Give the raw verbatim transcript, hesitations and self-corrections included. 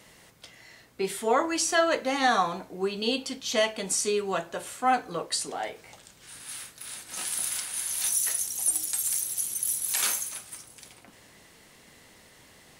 Before we sew it down, we need to check and see what the front looks like.